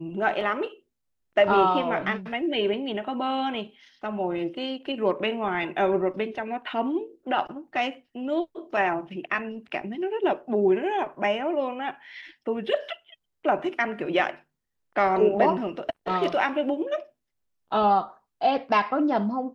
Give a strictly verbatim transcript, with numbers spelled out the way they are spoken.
ngậy lắm ý. Tại vì khi mà Ờ, ăn bánh mì, bánh mì nó có bơ này, xong rồi cái cái ruột bên ngoài, ờ, ruột bên trong nó thấm đẫm cái nước vào thì ăn cảm thấy nó rất là bùi, nó rất là béo luôn á. Tôi rất, rất, rất là thích ăn kiểu vậy. Còn ủa, bình thường tôi ít khi ờ, tôi ăn với bún lắm. ờ, ê, bà có nhầm không?